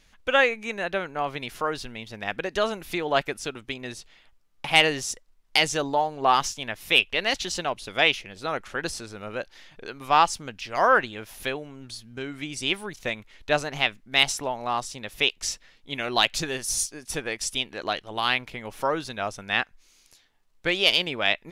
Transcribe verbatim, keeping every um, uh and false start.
But I, again, I don't know of any Frozen memes in that, but it doesn't feel like it's sort of been as, had as, as a long-lasting effect, and that's just an observation, it's not a criticism of it. The vast majority of films, movies, everything doesn't have mass long-lasting effects, you know, like to this, to the extent that, like, The Lion King or Frozen does and that. But yeah, anyway,